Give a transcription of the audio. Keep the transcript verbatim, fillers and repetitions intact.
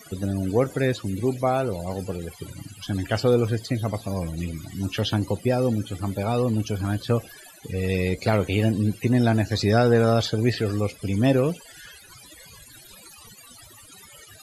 puede tener un WordPress, un Drupal o algo por el estilo. Pues en el caso de los exchanges ha pasado lo mismo. Muchos han copiado, muchos han pegado, muchos han hecho, eh, claro, que quieren, tienen la necesidad de dar servicios los primeros.